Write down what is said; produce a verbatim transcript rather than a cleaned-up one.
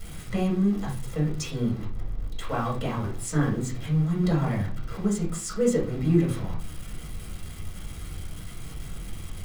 Family of thirteen, twelve gallant sons, and one daughter who was exquisitely beautiful.